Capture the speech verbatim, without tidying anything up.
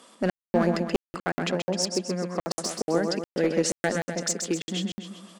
Then I'm going to pick Ryan Joel speaking across the floor to carry his threat of execution.